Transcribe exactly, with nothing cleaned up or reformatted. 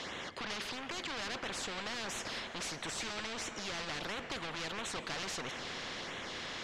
Con el fin de ayudar a personas, instituciones y a la red de gobiernos locales en